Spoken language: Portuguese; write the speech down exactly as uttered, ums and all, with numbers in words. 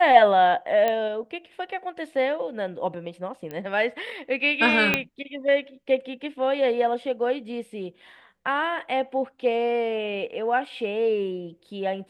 ela, eh, o que que foi que aconteceu? Não, obviamente não assim, né? Mas o que que, Aham. que, que, foi- que, que que foi? Aí ela chegou e disse: Ah, é porque eu achei que a